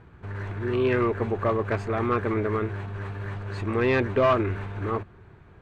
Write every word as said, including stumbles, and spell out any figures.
Ini yang kebuka bekas lama teman-teman, semuanya down. Maaf